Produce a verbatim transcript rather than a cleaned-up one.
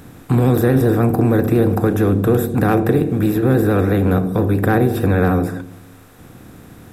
Molts d'ells es van convertir en coadjutors d'altri bisbes del regne o vicaris generals.